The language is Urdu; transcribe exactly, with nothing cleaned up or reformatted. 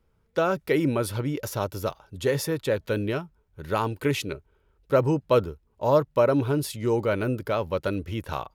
تا کئی مذہبی اساتذہ جیسے چیتنیا، رام کرشن، پربھوپد اور پرمہنس یوگانند کا وطن بھی تھا۔